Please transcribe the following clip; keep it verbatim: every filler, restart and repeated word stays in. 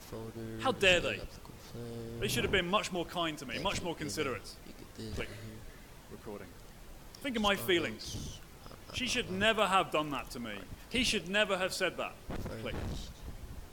How dare they? They should have been much more kind to me, much more considerate. Click. Recording. Think of my feelings. She should never have done that to me. He should never have said that. Click.